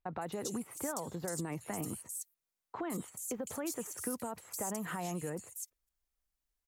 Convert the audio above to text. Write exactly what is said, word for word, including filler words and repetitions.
a budget, we still deserve nice things. Quince is a place to scoop up stunning high-end goods